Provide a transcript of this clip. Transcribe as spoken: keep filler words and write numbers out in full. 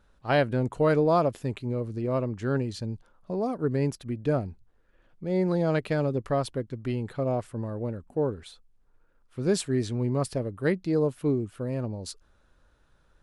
I have done quite a lot of thinking over the autumn journeys, and a lot remains to be done, mainly on account of the prospect of being cut off from our winter quarters. For this reason, we must have a great deal of food for animals.